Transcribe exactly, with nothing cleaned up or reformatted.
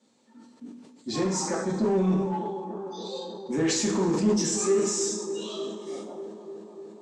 Gênesis capítulo um, versículo vinte e seis.